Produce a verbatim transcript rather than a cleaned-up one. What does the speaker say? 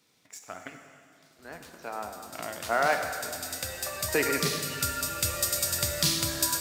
Next time. Next time. All right. All right. Take it easy.